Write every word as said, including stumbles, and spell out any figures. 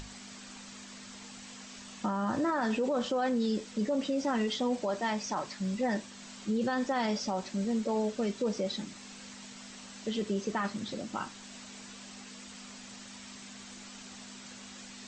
啊，那如果说你你更偏向于生活在小城镇，你一般在小城镇都会做些什么？就是比起大城市的话。